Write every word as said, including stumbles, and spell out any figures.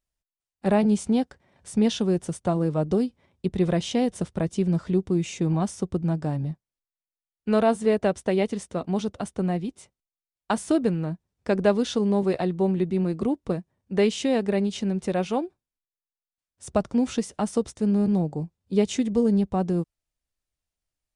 Ранний снег смешивается с талой водой и превращается в противно хлюпающую массу под ногами. Но разве это обстоятельство может остановить? Особенно, когда вышел новый альбом любимой группы, да еще и ограниченным тиражом? Споткнувшись о собственную ногу, я чуть было не падаю.